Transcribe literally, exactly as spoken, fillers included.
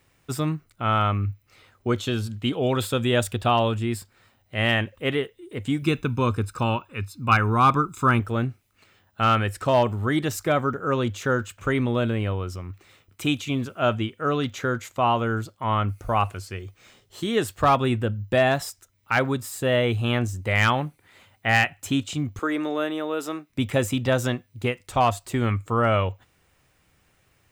um, which is the oldest of the eschatologies. And it, it if you get the book, it's called it's by Robert Franklin. Um, it's called Rediscovered Early Church Premillennialism, Teachings of the Early Church Fathers on Prophecy. He is probably the best, I would say, hands down, at teaching premillennialism because he doesn't get tossed to and fro.